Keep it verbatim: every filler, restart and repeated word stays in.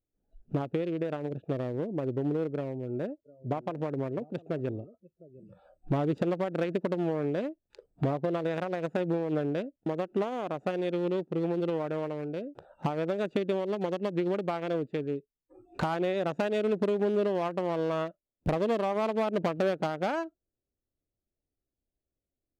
నా పేరు ఇడే రామకృష్ణారావు, మాది బొమ్మలూరు గ్రామం అండి, బాపలపాడు మండలం, కృష్ణా జిల్లా. మాది చిన్నపాటి రైతు కుటుంబం అండి. మాకు నాలుగు ఎకరాల వ్యవసాయ భూమి ఉందండి. మొదట్లో రసాయన ఎరువులు, పురుగు మందులు వాడేవాళ్ళం అండి. ఆ విధంగా చేయడం వల్ల మొదట్లో దిగుబడి బాగానే వచ్చేది. కానీ రసాయన ఎరువులు, పురుగు మందులు వాడటం వలన ప్రజలు రోగాల బారిన పడ్డమే కాక